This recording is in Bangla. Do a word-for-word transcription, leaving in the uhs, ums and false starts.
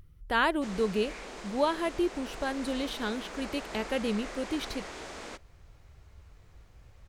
তাঁর উদ্যোগে গুয়াহাটি পুষ্পাঞ্জলি সাংস্কৃতিক একাডেমি প্রতিষ্ঠিত হয়।